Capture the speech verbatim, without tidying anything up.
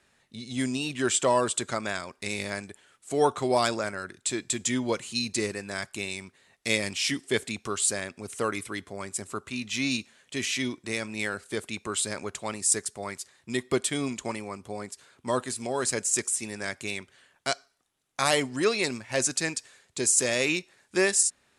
You need your stars to come out, and for Kawhi Leonard to, to do what he did in that game and shoot fifty percent with thirty-three points, and for P G to shoot damn near fifty percent with twenty-six points, Nick Batum twenty-one points, Marcus Morris had sixteen in that game. Uh, I really am hesitant to say this,